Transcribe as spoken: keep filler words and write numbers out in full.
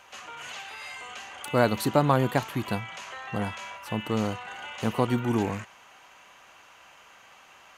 Voilà, donc c'est pas Mario Kart huit. Hein. Voilà, c'est un peu... Il y a encore du boulot. Hein.